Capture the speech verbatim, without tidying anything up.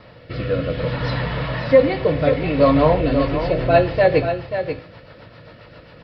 Se había compartido, ¿no?, una noticia falsa de